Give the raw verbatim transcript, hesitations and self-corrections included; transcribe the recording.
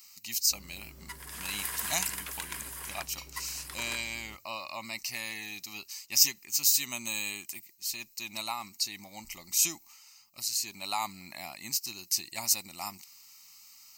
gifte sig med, med en. Ja. Det er ret sjovt. Øh, og, og man kan, du ved, jeg siger, så siger man, øh, sæt en alarm til i morgen klokken syv, og så siger den, alarmen er indstillet til, jeg har sat en alarm